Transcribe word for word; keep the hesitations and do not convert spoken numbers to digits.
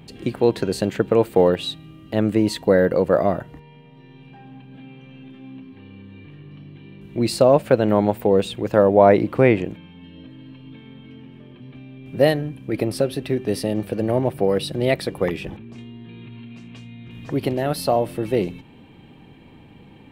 equal to the centripetal force mv squared over r. We solve for the normal force with our y equation. Then, we can substitute this in for the normal force in the x equation. We can now solve for v.